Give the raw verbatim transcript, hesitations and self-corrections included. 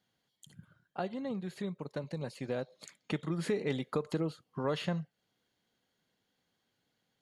Hay una industria importante en la ciudad que produce helicópteros Russian.